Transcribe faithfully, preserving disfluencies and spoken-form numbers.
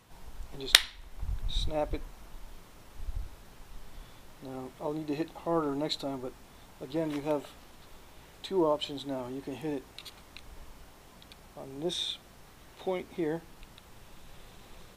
and just snap it. Now I'll need to hit harder next time, but again, you have two options now. You can hit it on this point here,